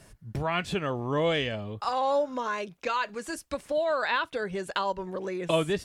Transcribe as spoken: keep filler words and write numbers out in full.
Bronson Arroyo. Oh my God. Was this before or after his album release? Oh, this